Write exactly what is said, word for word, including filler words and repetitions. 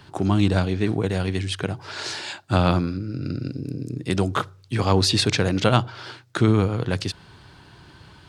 comment il est arrivé, où elle est arrivée jusque-là. Euh, et donc, il y aura aussi ce challenge-là, que euh, la question